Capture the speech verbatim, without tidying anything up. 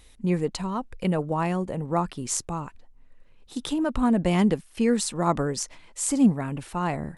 Near the top, in a wild and rocky spot, he came upon a band of fierce robbers sitting round a fire.